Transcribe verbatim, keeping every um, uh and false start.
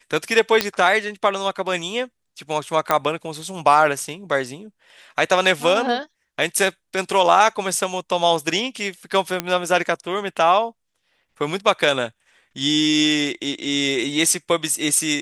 Tanto que depois de tarde a gente parou numa cabaninha, tipo, uma, tinha uma cabana como se fosse um bar, assim, um barzinho. Aí tava nevando, Aham. a gente se- entrou lá, começamos a tomar uns drinks, ficamos fazendo amizade com a turma e tal. Foi muito bacana. E, e, e- e esse pub, esse,